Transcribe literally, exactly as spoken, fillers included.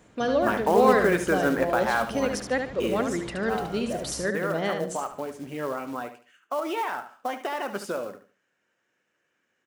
My Lord My only criticism, if I have one, can expect but one return to these absurd demands. There are a couple plot points in here where I'm like, oh yeah, like that episode.